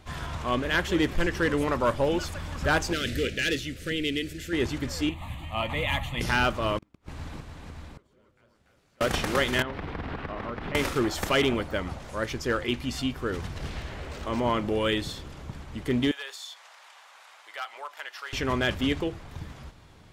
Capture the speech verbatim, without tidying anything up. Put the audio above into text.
Um, and actually, they penetrated one of our hulls. That's not good. That is Ukrainian infantry, as you can see. Uh, they actually have... Uh, right now, uh, our tank crew is fighting with them. Or I should say our A P C crew. Come on, boys. You can do this. We got more penetration on that vehicle.